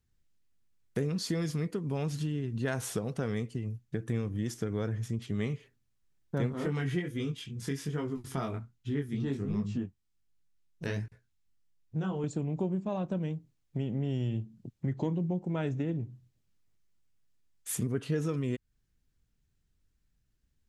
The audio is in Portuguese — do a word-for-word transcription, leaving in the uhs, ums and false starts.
Tem uns filmes muito bons de, de ação também que eu tenho visto agora recentemente. Tem um que Aham. chama G vinte, não sei se você já ouviu falar. G vinte é o nome. G vinte? É. Não, esse eu nunca ouvi falar também. Me, me, me conta um pouco mais dele. Sim, vou te resumir.